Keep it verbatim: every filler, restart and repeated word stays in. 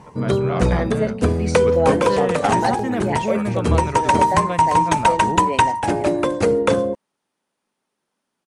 Anzerki fisikoan 사진에 보고 있는 것만으로도 순간이 생각나고